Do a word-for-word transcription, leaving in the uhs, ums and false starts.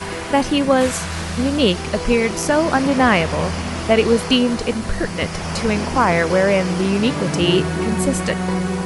That he was unique appeared so undeniable that it was deemed impertinent to inquire wherein the uniquity consisted.